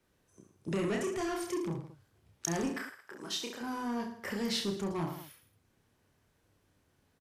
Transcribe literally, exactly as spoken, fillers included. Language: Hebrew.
באמת התאהבתי בו. היה לי מה שנקרא קרש מטורף.